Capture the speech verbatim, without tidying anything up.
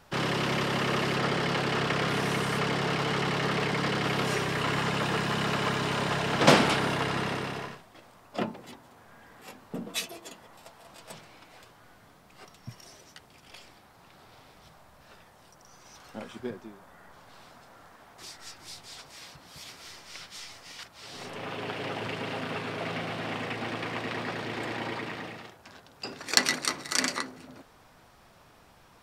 Actually, better do that.